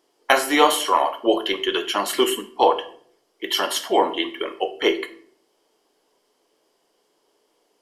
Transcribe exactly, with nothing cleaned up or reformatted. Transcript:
As the astronaut walked into the translucent pod, it transformed into an opaque